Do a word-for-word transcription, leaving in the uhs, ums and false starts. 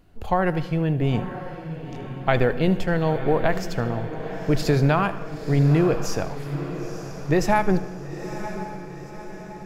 part of a human being, either internal or external, which does not renew itself. This happens